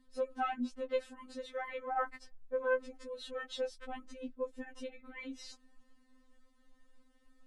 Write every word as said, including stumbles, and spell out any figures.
Sometimes the difference is very marked, amounting to as much as twenty or thirty degrees.